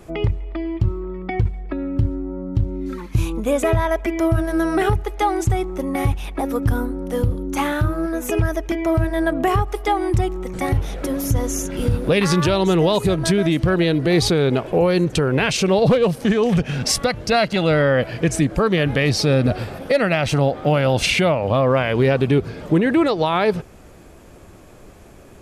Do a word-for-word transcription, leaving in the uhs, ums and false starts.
There's a lot of people running around that don't stay the night, never come through town, and some other people running about that don't take the time to assess you. Ladies and gentlemen, welcome to the Permian Basin International Oil Field Spectacular. It's the Permian Basin International Oil Show. All right, we had to do, when you're doing it live,